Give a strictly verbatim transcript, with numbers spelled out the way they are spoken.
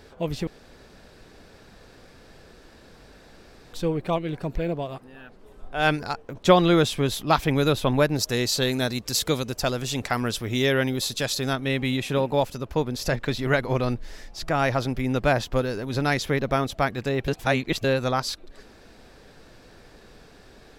obviously, so we can't really complain about that. Yeah. Um, John Lewis was laughing with us on Wednesday, saying that he'd discovered the television cameras were here, and he was suggesting that maybe you should all go off to the pub instead because your record on Sky hasn't been the best. But it, it was a nice way to bounce back today. The, the last